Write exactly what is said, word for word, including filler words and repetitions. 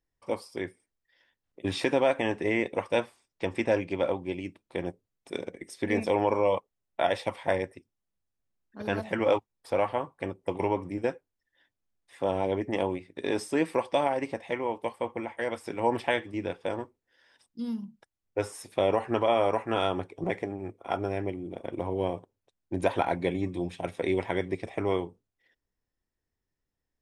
رحتها في الصيف. الشتاء بقى كانت ايه، رحتها في... كان في تلج بقى وجليد، وكانت اكسبيرينس اول مم. مرة اعيشها في حياتي. فكانت الله. حلوة قوي بصراحة، كانت تجربة جديدة، فعجبتني قوي. الصيف رحتها عادي، كانت حلوة وتحفة وكل حاجة، بس اللي هو مش حاجة جديدة، فاهم؟ امم. بس فروحنا بقى، رحنا أماك- أماكن، قعدنا نعمل اللي هو نتزحلق على الجليد ومش عارفة إيه، والحاجات دي كانت حلوة أوي.